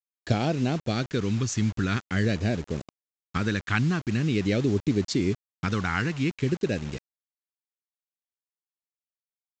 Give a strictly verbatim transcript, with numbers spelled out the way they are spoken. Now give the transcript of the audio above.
Karnaugh பார்க்க ரொம்ப சிம்பிளா அழகா இருக்கணும். அதுல கண்ணா பின்னான்னு எதையாவது ஒட்டி வச்சு அதோட அழகையே கெடுத்துடாதீங்க.